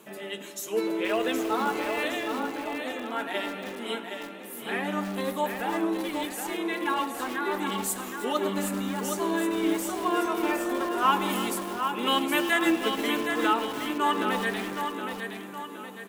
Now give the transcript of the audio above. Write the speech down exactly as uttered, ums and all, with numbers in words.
Supero dem Fare permanenti, Fero ego fermi sine naucanavis, ut bestia soeris, qualo vestur avis, non me tenent picula, non me tenent, non me tenent, non me tenent.